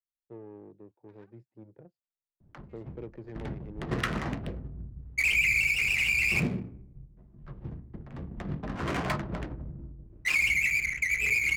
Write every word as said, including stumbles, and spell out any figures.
o dos cosas distintas. Pero espero que se manejen igual.